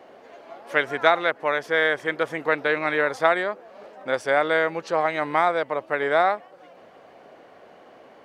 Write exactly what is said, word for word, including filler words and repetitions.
Felicitarles por ese ciento cincuenta y uno aniversario, desearles muchos años más de prosperidad